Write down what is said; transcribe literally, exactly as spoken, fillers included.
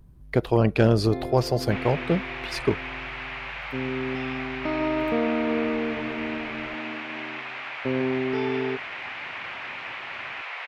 quatre-vingt-quinze trois cent cinquante Pisco.